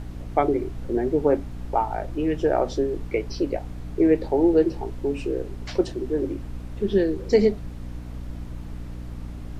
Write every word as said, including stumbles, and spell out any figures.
方里，可能就会把音乐治疗师给替掉，因为投入跟产出是不成正比，就是这些